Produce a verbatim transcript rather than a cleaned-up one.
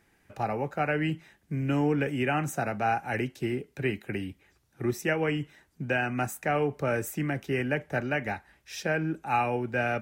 لپاره وکاروي نو له ایران سره به اړیکې پرې کړي. روسیا وایي د مسکو په سیمه کې لږ تر لږه شل او د